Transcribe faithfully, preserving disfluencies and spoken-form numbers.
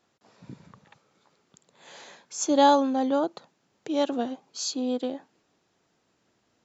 сериал налет первая серия